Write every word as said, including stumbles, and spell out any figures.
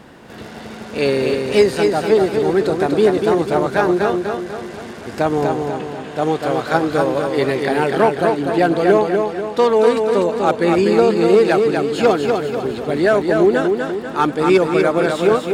Eh, en Santa Fe en este momento también estamos trabajando, estamos, estamos trabajando en el canal Roca, limpiándolo. Todo esto a pedido de la jurisdicción, la municipalidad o comuna han pedido colaboración